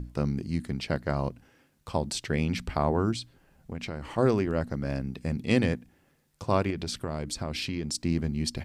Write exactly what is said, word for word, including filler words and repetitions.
them that you can check out called Strange Powers, which I heartily recommend. And in it, Claudia describes how she and Stephen used to